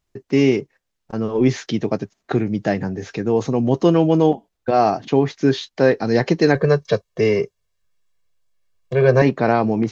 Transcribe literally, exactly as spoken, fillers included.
て、あの、ウイスキーとかで作るみたいなんですけど、その元のものが消失した、あの、焼けてなくなっちゃって、それがないから、もう店